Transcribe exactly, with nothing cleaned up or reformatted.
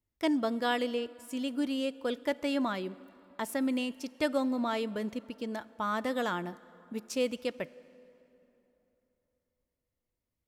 തെക്കൻ ബംഗാളിലെ സിലിഗുരിയെ കൊൽക്കത്തയുമായും അസമിനെ ചിറ്റഗോങ്ങുമായും ബന്ധിപ്പിക്കുന്ന പാതകളാണ് വിച്ഛേദിക്കപ്പെട്ടത്.